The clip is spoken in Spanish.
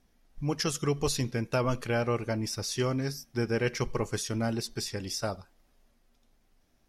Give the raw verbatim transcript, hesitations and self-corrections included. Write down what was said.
Muchos grupos intentaban crear organizaciones de derecho profesional especializada.